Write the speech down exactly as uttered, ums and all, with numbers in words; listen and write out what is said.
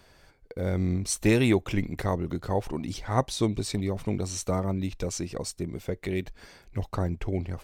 ähm, Stereo-Klinkenkabel gekauft und ich habe so ein bisschen die Hoffnung, dass es daran liegt, dass ich aus dem Effektgerät noch keinen Ton her